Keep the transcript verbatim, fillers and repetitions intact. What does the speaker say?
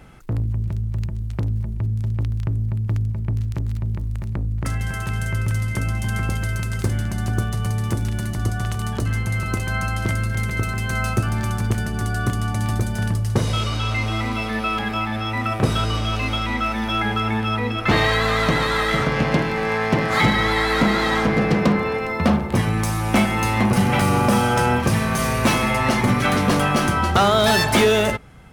Adieu